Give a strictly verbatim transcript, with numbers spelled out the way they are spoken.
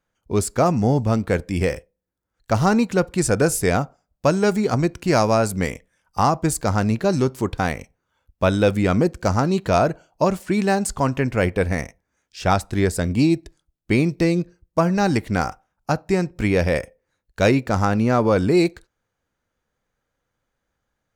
उसका मोह भंग करती है। कहानी क्लब की सदस्या पल्लवी अमित की आवाज में आप इस कहानी का लुत्फ उठाएं। पल्लवी अमित कहानीकार और फ्रीलांस कंटेंट राइटर हैं। शास्त्रीय संगीत, पेंटिंग, पढ़ना लिखना अत्यंत प्रिय है। कई कहानियां व लेख